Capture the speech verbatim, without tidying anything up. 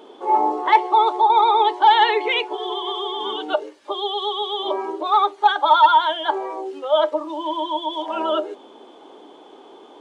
Cette chanson que j'écoute, tout en sa balle me trouble.